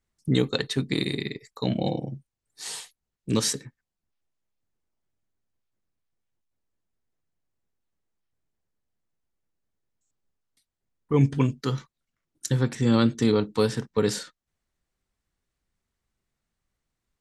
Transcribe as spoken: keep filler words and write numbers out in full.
Yo cacho que es como, no sé. Buen punto. Efectivamente, igual puede ser por eso.